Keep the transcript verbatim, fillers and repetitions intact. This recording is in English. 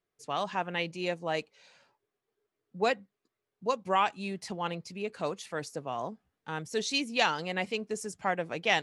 as well, have an idea of like, what, what brought you to wanting to be a coach, first of all. Um, so she's young. And I think this is part of, again,